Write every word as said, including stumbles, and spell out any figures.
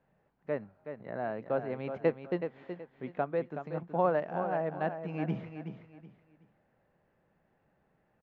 Kan? Yalah, because M eighty happened, we come back to Singapore like, ah, I have nothing already.